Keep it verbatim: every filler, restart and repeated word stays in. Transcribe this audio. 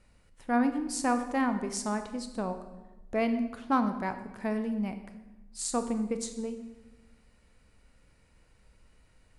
Throwing himself down beside his dog, Ben clung about the curly neck, sobbing bitterly.